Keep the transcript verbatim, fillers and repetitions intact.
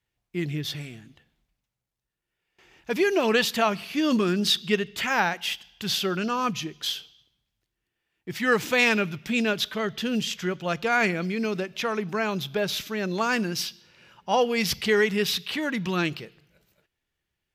in his hand. Have you noticed how humans get attached to certain objects? If you're a fan of the Peanuts cartoon strip like I am, you know that Charlie Brown's best friend Linus always carried his security blanket.